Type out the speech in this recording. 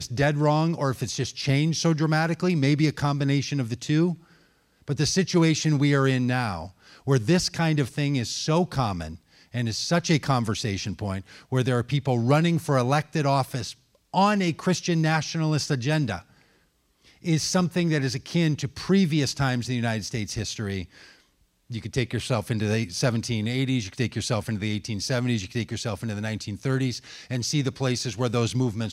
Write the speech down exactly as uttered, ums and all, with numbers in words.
dead wrong or if it's just changed so dramatically, maybe a combination of the two. But the situation we are in now, where this kind of thing is so common and is such a conversation point, where there are people running for elected office on a Christian nationalist agenda, is something that is akin to previous times in the United States history. You could take yourself into the seventeen eighties, you could take yourself into the eighteen seventies, you could take yourself into the nineteen thirties and see the places where those movements